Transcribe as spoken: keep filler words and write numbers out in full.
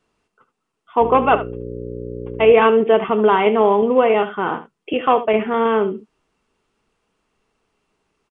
เขาก็แบบพยายามจะทำร้ายน้องด้วยอะค่ะที่เข้าไปห้าม